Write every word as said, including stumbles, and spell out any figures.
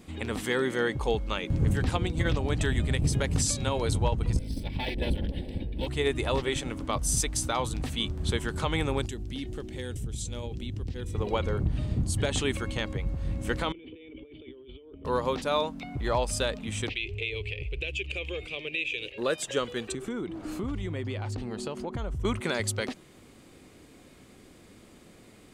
in a very, very cold night. If you're coming here in the winter, you can expect snow as well because it's a high desert located at the elevation of about six thousand feet. So if you're coming in the winter, be prepared for snow, be prepared for the weather, especially for camping. If you're coming to stay in a place like a resort or a hotel, you're all set. You should be a-okay. But that should cover accommodation. Let's jump into food. Food, you may be asking yourself, what kind of food can I expect?